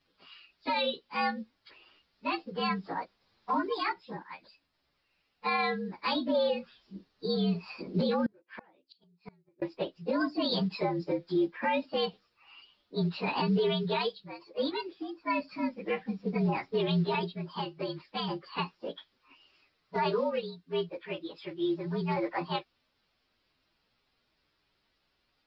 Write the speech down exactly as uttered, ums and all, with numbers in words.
So, um, that's the downside. On the upside, um, A B S is the order approach in terms of respectability, in terms of due process, into, and their engagement. Even since those terms of reference have been announced, their engagement has been fantastic. They've already read the previous reviews, and we know that they have